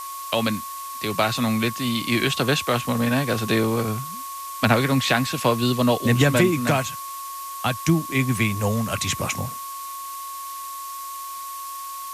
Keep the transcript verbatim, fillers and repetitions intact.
Jo, men det er jo bare sådan nogle lidt i, i øst- og vest-spørgsmål, mener jeg ikke? Altså, det er jo... Øh, man har jo ikke nogen chance for at vide, hvornår Olsenbanden... Jamen, jeg ved godt, at du ikke ved nogen af de spørgsmål.